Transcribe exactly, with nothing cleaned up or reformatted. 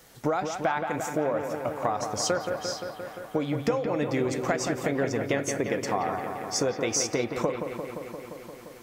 Brush back and forth across the surface. What you don't want to do is press your fingers against the guitar so that they stay put.